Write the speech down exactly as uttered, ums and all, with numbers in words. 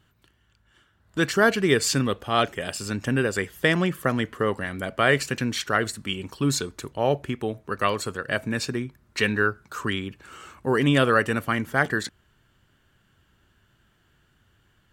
The Tragedy of Cinema podcast is intended as a family-friendly program that by extension strives to be inclusive to all people regardless of their ethnicity, gender, creed, or any other identifying factors.